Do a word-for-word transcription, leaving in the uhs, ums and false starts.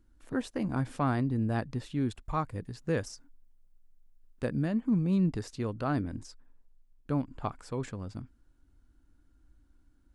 First thing I find in that disused pocket is this, that men who mean to steal diamonds don't talk socialism.